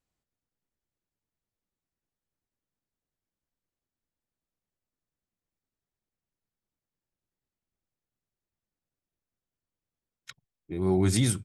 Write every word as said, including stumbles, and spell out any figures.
وزيزو.